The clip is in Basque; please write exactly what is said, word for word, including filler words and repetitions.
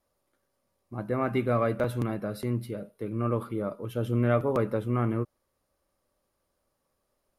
Matematika gaitasuna eta zientzia, teknologia, osasunerako gaitasuna neurtzen dituzte.